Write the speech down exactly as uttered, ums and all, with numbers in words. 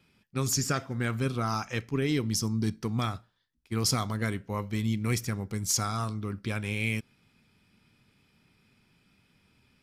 non si sa come avverrà, eppure io mi sono detto, ma chi lo sa, magari può avvenire, noi stiamo pensando, il pianeta,